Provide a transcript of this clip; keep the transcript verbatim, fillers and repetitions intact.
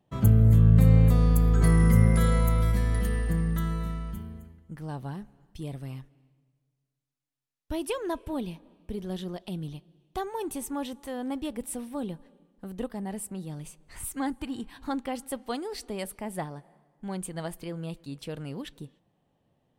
Глава первая. «Пойдем на поле», — предложила Эмили. «Там Монти сможет э, набегаться в волю». Вдруг она рассмеялась. «Смотри, он, кажется, понял, что я сказала». Монти навострил мягкие черные ушки